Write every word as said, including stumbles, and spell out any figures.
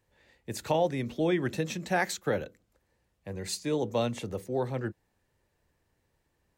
It's called the Employee Retention Tax Credit, and there's still a bunch of the four hundred